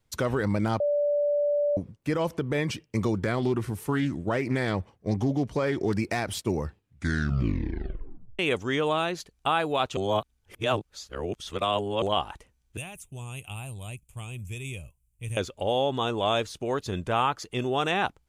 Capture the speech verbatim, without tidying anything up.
Discover and Monopoly. Get off the bench and go download it for free right now on Google Play or the App Store. Game. I have realized I watch a lot. a lot. That's why I like Prime Video. It has all my live sports and docs in one app.